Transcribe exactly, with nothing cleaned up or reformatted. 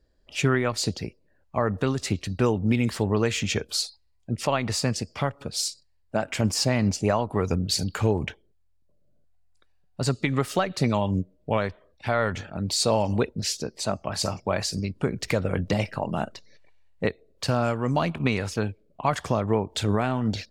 curiosity, our ability to build meaningful relationships and find a sense of purpose that transcends the algorithms and code. As I've been reflecting on what I heard and saw and witnessed at South by Southwest and been putting together a deck on that, it uh, reminded me of the article I wrote around